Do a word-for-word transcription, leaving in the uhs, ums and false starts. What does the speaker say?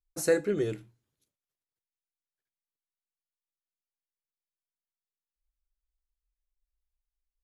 série primeiro.